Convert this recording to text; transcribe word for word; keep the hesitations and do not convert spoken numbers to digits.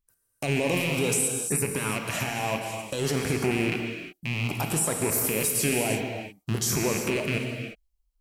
a lot of this is about how Asian people, I guess, like, were forced to, like, mature,